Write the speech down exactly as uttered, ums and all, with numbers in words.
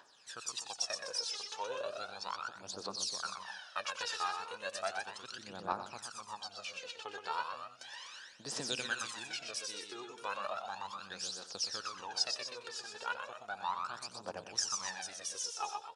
vierzig Prozent, das ist schon toll. Also wenn wir mal angucken, was wir sonst so an Ansprechraten in der zweiten oder dritten Linie beim Magenkarzinom haben, haben wir schon echt tolle Daten. Ein bisschen würde man sich wünschen, dass die irgendwann auch mal noch in das, das H E R zwei Low Setting so ein bisschen mit angucken. Beim Magenkarzinom, bei der Brust haben wir ja gesehen, dass das auch